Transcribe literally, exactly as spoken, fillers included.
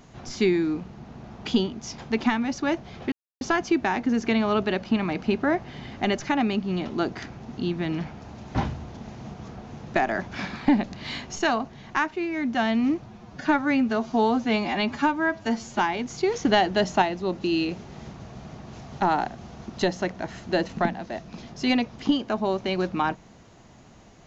to paint the canvas with. It's not too bad because it's getting a little bit of paint on my paper, and it's kind of making it look even better. So after you're done covering the whole thing, and I cover up the sides too, so that the sides will be uh, just like the, the front of it. So you're going to paint the whole thing with Mod